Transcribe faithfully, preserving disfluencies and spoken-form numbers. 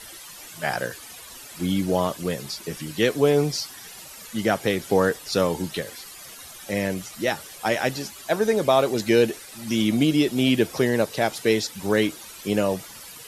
matter. We want wins. If you get wins, you got paid for it, so who cares? And yeah, I, I just, everything about it was good. The immediate need of clearing up cap space, great. You know,